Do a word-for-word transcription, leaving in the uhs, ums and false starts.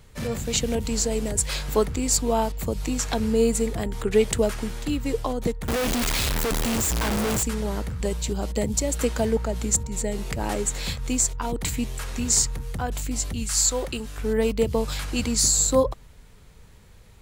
Professional designers for this work, for this amazing and great work. We give you all the credit for this amazing work that you have done. Just take a look at this design, guys. This outfit, this outfit is so incredible. It is so